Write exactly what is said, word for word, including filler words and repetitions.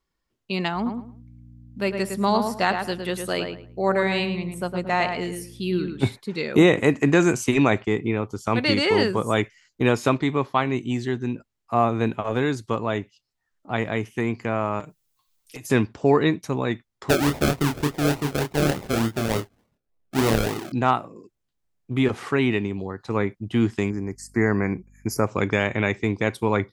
you know? Like, like the small, small steps, steps of just like, like ordering and stuff like that is huge to do. Yeah, it, it doesn't seem like it, you know, to some but people, but like, you know, some people find it easier than uh than others, but like I I think uh it's important to like put yourself in situations like that so you can like, you know, not be afraid anymore to like do things and experiment and stuff like that. And I think that's what like